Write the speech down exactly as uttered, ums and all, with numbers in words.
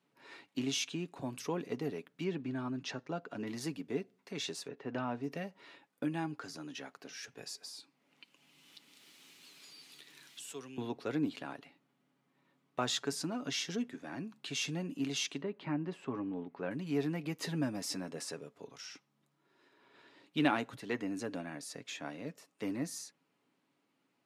İlişkiyi kontrol ederek bir binanın çatlak analizi gibi teşhis ve tedavide önem kazanacaktır şüphesiz. Sorumlulukların ihlali. Başkasına aşırı güven, kişinin ilişkide kendi sorumluluklarını yerine getirmemesine de sebep olur. Yine Aykut ile Deniz'e dönersek şayet, Deniz,